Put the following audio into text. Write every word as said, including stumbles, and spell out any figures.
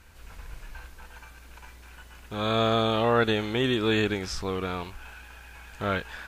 Uh, already immediately hitting slowdown. Alright,